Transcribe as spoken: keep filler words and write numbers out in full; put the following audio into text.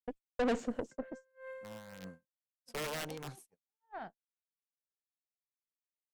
そうそうそう。うん。それはありますよ。